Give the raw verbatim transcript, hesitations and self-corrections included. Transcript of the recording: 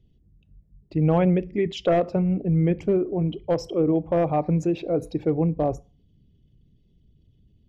Die neuen Mitgliedstaaten in Mittel- und Osteuropa haben sich als die verwundbarsten